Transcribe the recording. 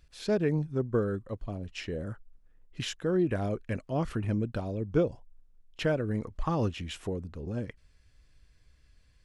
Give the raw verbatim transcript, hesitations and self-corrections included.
Setting the Berg upon a chair, he scurried out and offered him a dollar bill, chattering apologies for the delay.